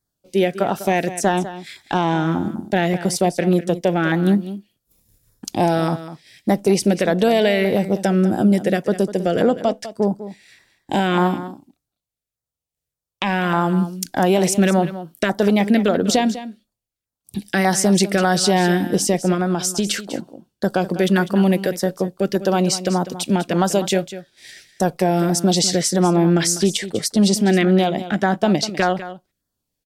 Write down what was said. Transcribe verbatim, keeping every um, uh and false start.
ty jako aférce a právě jako své první tetování, a, na který jsme teda dojeli, jako tam mě teda potetovali lopatku a, a, a jeli jsme domů. Tátovi nějak nebylo dobře a já jsem říkala, že jestli jako máme mastičku, tak jako běžná komunikace, jako po tetování si to máte, máte mazat, jo? Tak uh, jsme řešili, jestli doma máme mastičku, s tím, že jsme neměli. A táta mi říkal,